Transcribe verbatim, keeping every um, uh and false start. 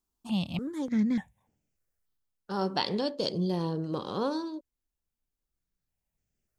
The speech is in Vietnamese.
hẻm hay là thế nào? Ờ, bạn đó định là mở